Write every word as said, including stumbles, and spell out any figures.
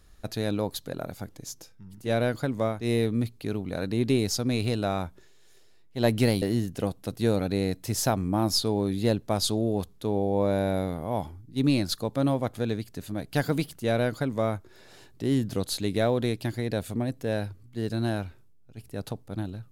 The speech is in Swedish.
Jag tror jag är lagspelare faktiskt. Mm. Viktigare än själva, det är mycket roligare. Det är det som är hela, hela grejen i idrott, att göra det tillsammans och hjälpas åt. Och ja, gemenskapen har varit väldigt viktig för mig. Kanske viktigare än själva det idrottsliga, och det kanske är därför man inte blir den här riktiga toppen heller.